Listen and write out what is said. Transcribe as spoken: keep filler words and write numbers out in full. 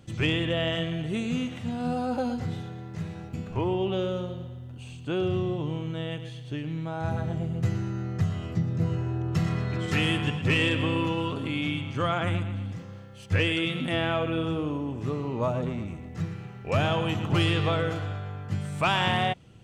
Spit and he cussed, pulled up a stool next to mine. Said the devil he drank, staying out of the light, while we quivered, fight.